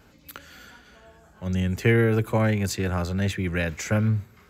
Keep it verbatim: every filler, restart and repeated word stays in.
On the interior of the car, you can see it has a nice wee red trim